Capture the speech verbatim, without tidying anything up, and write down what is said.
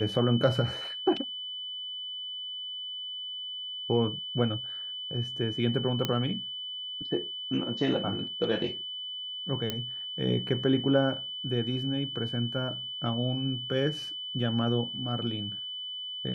solo en casa. O, bueno, este, siguiente pregunta para mí. Sí, no, sí, la, Ah, toca a ti. ok. Eh, ¿qué película de Disney presenta a un pez llamado Marlin?